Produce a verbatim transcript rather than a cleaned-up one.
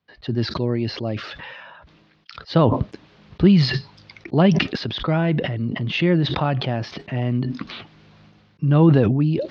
to this glorious life. So please like, subscribe, and, and share this podcast, and know that we